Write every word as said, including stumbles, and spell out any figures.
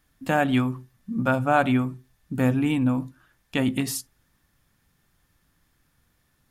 Italio, Bavario, Berlino kaj Est.